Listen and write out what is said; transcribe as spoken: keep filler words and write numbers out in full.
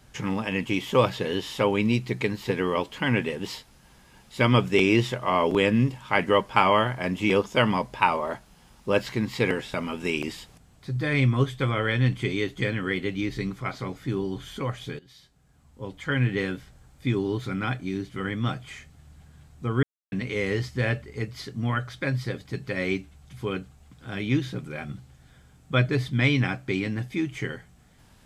energy sources, so we need to consider alternatives. Some of these are wind, hydropower, and geothermal power. Let's consider some of these. Today, most of our energy is generated using fossil fuel sources. Alternative fuels are not used very much. The reason is that it's more expensive today for uh, use of them, but this may not be in the future.